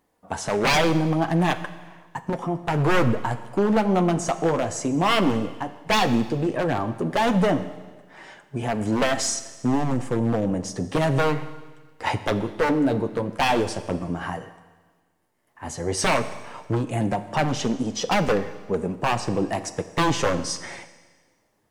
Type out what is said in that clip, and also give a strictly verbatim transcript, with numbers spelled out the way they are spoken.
pasaway ng mga anak, at mukhang pagod at kulang naman sa oras si mommy at daddy to be around to guide them. We have less meaningful moments together kahit pagutom na gutom tayo sa pagmamahal. As a result, we end up punishing each other with impossible expectations